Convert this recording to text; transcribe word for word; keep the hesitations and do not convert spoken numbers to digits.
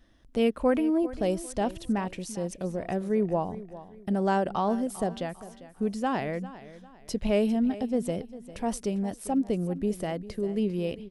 They accordingly placed stuffed mattresses over every wall, and allowed all his subjects, who desired, to pay him a visit, trusting that something would be said to alleviate